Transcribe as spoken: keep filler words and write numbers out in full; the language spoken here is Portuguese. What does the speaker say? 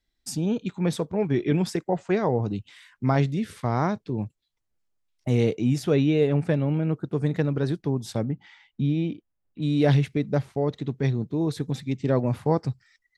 sim, e começou a promover. Eu não sei qual foi a ordem, mas de fato, é, isso aí é um fenômeno que eu tô vendo que é no Brasil todo, sabe? E, e a respeito da foto que tu perguntou, se eu consegui tirar alguma foto,